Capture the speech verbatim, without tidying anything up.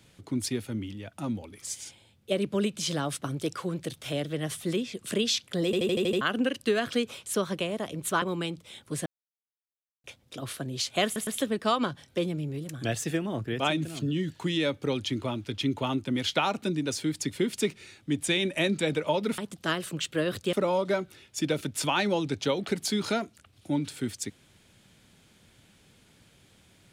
kommt sie eine Familie an Mollis. Ihre politische Laufbahn die kommt her, wenn ein frisch gelegener Tüchli so gerne im zweiten Moment, wo es gelaufen ist. Herzlich willkommen, Benjamin Mühlemann. Merci vielmals. Bienvenue qui pro cinquanta cinquanta. Wir starten in das fünfzig fünfzig mit zehn Entweder-Oder. Der Teil vom Gespräch. Die Fragen. Sie dürfen zweimal den Joker ziehen und fünfzig.